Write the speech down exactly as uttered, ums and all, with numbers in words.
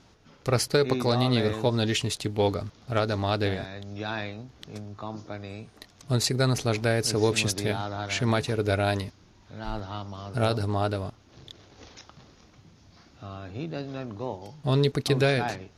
Простое поклонение Верховной Личности Бога, Рада Мадхави. Он всегда наслаждается в обществе Шримати Радхарани, Радха Мадхава. Он не покидает